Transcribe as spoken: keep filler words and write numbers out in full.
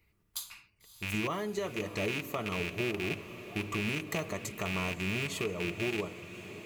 Viwanja vya Taifa na Uhuru hutumika katika maadhimisho ya uhuru wa